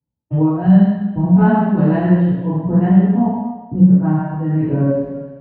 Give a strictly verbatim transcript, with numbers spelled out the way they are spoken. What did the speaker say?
我们从巴黎回来的时候，回来之后，那个巴黎的那个